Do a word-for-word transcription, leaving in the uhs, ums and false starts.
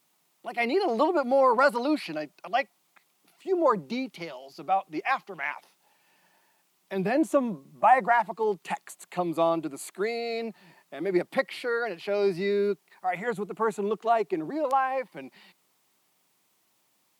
like I need a little bit more resolution. I, I like a few more details about the aftermath. And then some biographical text comes onto the screen, and maybe a picture, and it shows you, all right, here's what the person looked like in real life, and